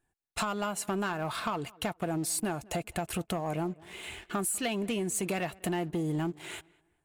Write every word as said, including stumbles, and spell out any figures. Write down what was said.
Pallas var nära att halka på den snötäckta trottoaren. Han slängde in cigaretterna i bilen